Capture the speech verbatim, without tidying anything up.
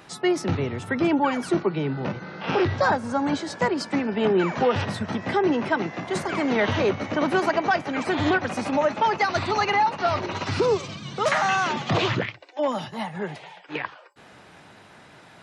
Space Invaders for Game Boy and Super Game Boy. What it does is unleash a steady stream of alien forces who keep coming and coming, just like in the arcade, till it feels like a vice in your central nervous system while they fall down like two-legged hailstones. Oh, that hurt. Yeah.